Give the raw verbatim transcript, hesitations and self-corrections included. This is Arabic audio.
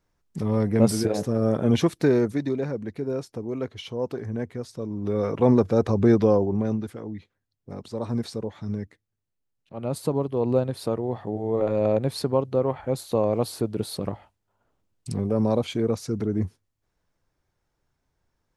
اه جامدة دي بس يا يعني اسطى. انا شفت فيديو ليها قبل كده يا اسطى، بيقول لك الشواطئ هناك يا اسطى الرملة بتاعتها بيضة والمية نظيفة قوي. بصراحة نفسي اروح هناك. انا لسه برضو والله نفسي اروح، ونفسي برضو اروح لسه راس سدر الصراحة. لا ما اعرفش ايه راس سدر دي.